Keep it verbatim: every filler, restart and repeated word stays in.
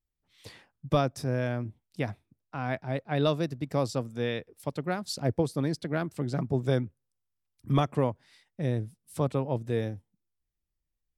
But uh, yeah, I, I, I love it because of the photographs. I post on Instagram, for example, the macro uh, photo of the